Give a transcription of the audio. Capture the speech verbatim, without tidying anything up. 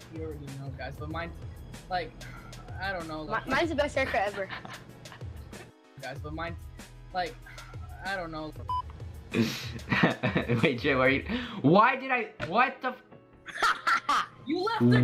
You already know, guys, but mine's like, I don't know. Like, mine's the best haircut ever. Guys, but mine's like, I don't know. Wait, Jay, why are you? Why did I? What the? You left the